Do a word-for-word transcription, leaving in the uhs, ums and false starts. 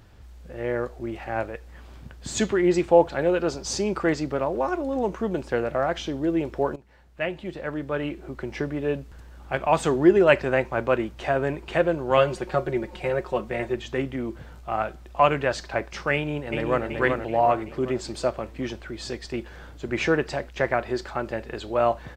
There we have it. Super easy, folks. I know that doesn't seem crazy, but a lot of little improvements there that are actually really important. Thank you to everybody who contributed. I'd also really like to thank my buddy Kevin. Kevin runs the company Mechanical Advantage. They do uh, Autodesk type training, and they run a great blog, including some stuff on Fusion three sixty. So be sure to check out his content as well.